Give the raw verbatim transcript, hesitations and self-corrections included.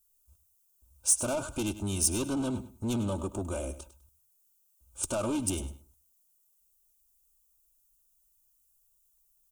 Страх перед неизведанным немного пугает. Второй день.